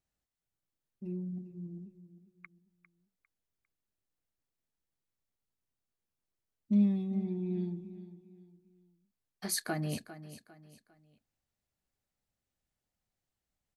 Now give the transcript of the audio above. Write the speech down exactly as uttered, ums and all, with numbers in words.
うん。うん。確かに。